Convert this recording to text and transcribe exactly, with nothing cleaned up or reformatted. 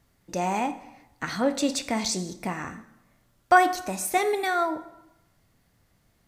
Jde a holčička říká: Pojďte se mnou.